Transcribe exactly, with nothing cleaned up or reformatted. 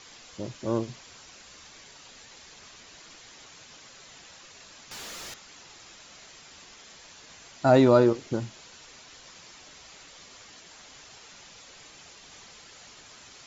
Uh-huh. ايوه ايوه فاهم.